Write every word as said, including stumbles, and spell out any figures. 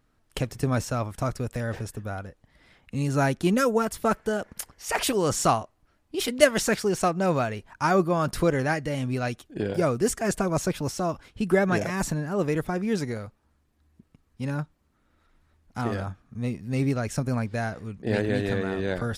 kept it to myself. I've talked to a therapist about it. And he's like, you know what's fucked up? Sexual assault. You should never sexually assault nobody. I would go on Twitter that day and be like, yeah. yo, this guy's talking about sexual assault. He grabbed my yeah. ass in an elevator five years ago. You know? I don't yeah. know. Maybe, maybe like something like that would yeah, make yeah, me come yeah, out yeah. personally.